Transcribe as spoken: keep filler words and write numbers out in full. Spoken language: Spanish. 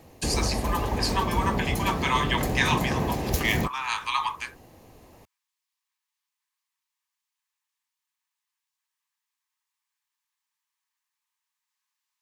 O sea, sí fue una, es una muy buena película, pero yo me quedé dormido, ¿no? Porque no la, no la aguanté.